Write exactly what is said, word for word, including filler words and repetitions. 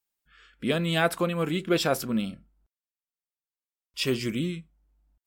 بیا نیت کنیم و ریگ بچسبونیم. چجوری؟